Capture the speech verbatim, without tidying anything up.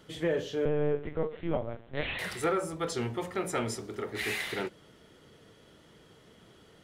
Wiesz, yy, tylko chwilowe, nie? Zaraz zobaczymy, powkręcamy sobie trochę tych wkrętów.